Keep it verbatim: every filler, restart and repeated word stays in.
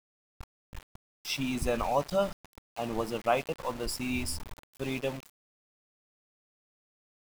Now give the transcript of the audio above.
She is an author and was a writer on the series Freedom